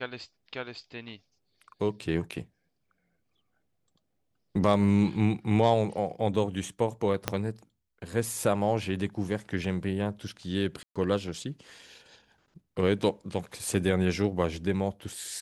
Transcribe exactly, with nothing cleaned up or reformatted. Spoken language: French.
Calist- calisthénie. Ok, ok. Bah, m- m- moi, en, en- en dehors du sport, pour être honnête, récemment, j'ai découvert que j'aime bien tout ce qui est bricolage aussi. Ouais, donc, donc ces derniers jours, bah, je démonte tout ce